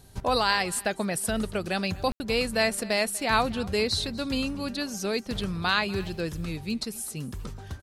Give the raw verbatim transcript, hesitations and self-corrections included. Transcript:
Olá, está começando o programa em português da S B S Áudio deste domingo, dezoito de maio de dois mil e vinte e cinco.